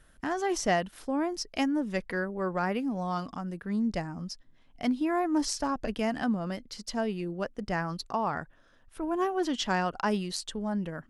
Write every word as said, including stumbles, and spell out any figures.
As I said, Florence and the vicar were riding along on the green downs, and here I must stop again a moment to tell you what the downs are, for when I was a child I used to wonder.